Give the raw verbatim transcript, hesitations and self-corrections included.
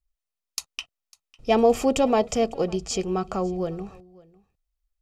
Yamo futo matek odiochieng' ma kawuono